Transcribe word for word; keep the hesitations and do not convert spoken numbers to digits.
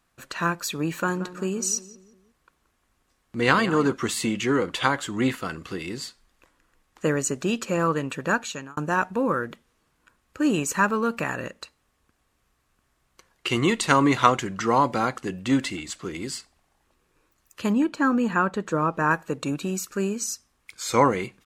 of tax refund, please? May I know the procedure of tax refund, please? There is a detailed introduction on that board. Please have a look at it. Can you tell me how to draw back the duties, please? Can you tell me how to draw back the duties, please? Sorry,